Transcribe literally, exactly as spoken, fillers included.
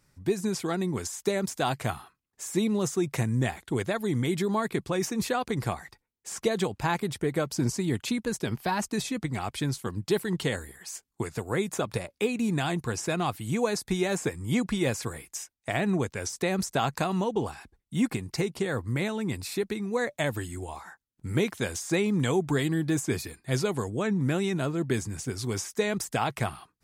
Business running with Stamps dot com. Seamlessly connect with every major marketplace and shopping cart. Schedule package pickups and see your cheapest and fastest shipping options from different carriers, with rates up to eighty-nine percent off U S P S and U P S rates. And with the Stamps dot com mobile app, you can take care of mailing and shipping wherever you are. Make the same no-brainer decision as over one million other businesses with Stamps dot com.